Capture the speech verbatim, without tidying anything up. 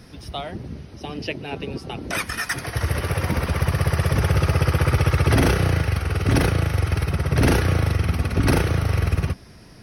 Good star. Sound check natin yung stock part.